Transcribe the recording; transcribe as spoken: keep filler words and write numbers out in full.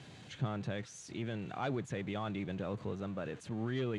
context, even I would say beyond evangelicalism, but it's really